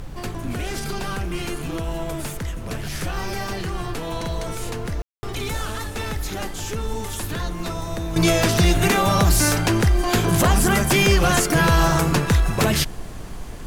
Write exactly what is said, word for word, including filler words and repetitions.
Между нами вновь большая любовь. Я опять хочу в страну нежных грез. Возврати вас к нам.